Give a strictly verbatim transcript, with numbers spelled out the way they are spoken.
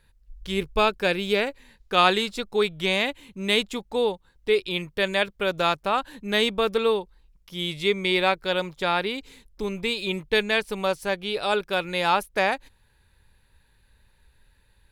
कृपा करियै काह्‌ली च कोई गैं नेईं चुक्को ते इंटरनैट्ट प्रदाता नेईं बदलो की जे मेरा कर्मचारी तुं'दी इंटरनैट्ट समस्या गी हल करने आस्तै